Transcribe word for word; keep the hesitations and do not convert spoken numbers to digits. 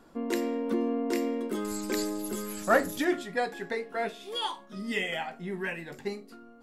All right, Jooch, you got your paintbrush? Yeah. Yeah, you ready to paint?